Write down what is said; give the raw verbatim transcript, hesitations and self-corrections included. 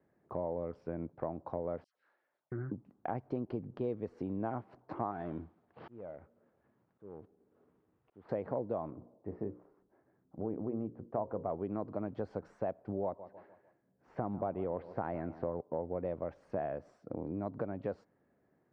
colors and prong colors. Mm-hmm. I think it gave us enough time here to to say, hold on, this is we, we need to talk about. We're not going to just accept what somebody or science or, or whatever says. We're not going to just